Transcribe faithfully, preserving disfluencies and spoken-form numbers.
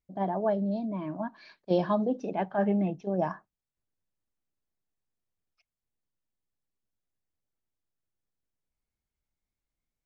người ta đã quay như thế nào á. Thì không biết chị đã coi phim này chưa vậy?